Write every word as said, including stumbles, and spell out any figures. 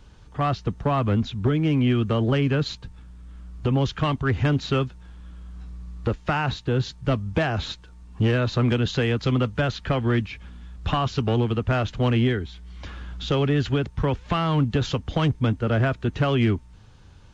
across the province, bringing you the latest, the most comprehensive, the fastest, the best. Yes, I'm going to say it, some of the best coverage possible over the past twenty years. So it is with profound disappointment that I have to tell you